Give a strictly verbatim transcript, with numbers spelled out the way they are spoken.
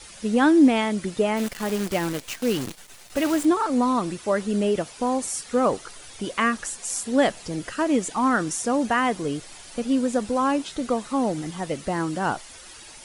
The young man began cutting down a tree, but it was not long before he made a false stroke. The axe slipped and cut his arm so badly that he was obliged to go home and have it bound up.